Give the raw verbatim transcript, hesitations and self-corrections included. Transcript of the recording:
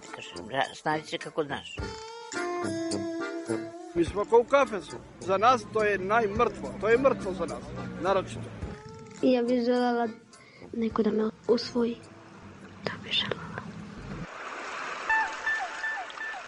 Знаете, kako znaš? Mi smo kao u kafesu. Za nas to je najmrtvo. To je mrtvo za nas. Naročito. Ja bih željela neko da me usvoji. Da bih željela.